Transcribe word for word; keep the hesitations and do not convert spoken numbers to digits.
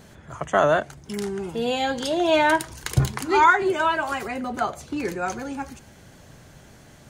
I'll try that. Mm. Hell yeah. I already know I don't like rainbow belts here. Do I really have to?